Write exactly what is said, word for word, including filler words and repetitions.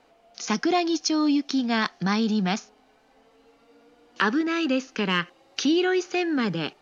桜木町行きが参ります。危ないですから黄色い線まで